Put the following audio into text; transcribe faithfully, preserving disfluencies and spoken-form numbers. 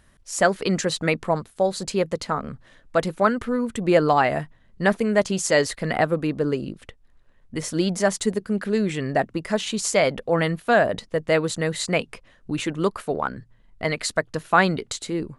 Self-interest may prompt falsity of the tongue, but if one prove to be a liar, nothing that he says can ever be believed. This leads us to the conclusion that because she said or inferred that there was no snake, we should look for one, and expect to find it too.